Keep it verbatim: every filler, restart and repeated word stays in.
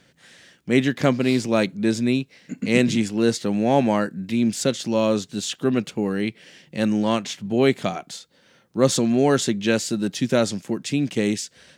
Major companies like Disney, Angie's List, and Walmart deemed such laws discriminatory and launched boycotts. Russell Moore suggested the two thousand fourteen case